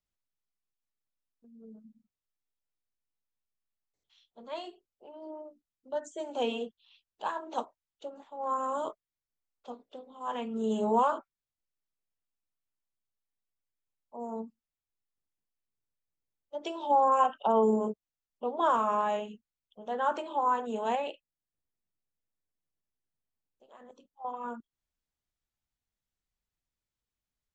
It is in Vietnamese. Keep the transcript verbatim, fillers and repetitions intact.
Ừ. Mình thấy ừ, bên Sinh thì có ẩm thực Trung Hoa á, thực Trung Hoa là nhiều á. Ừ, nói tiếng Hoa, ừ, đúng rồi. Người ta nói tiếng Hoa nhiều ấy, tiếng Anh nói tiếng Hoa.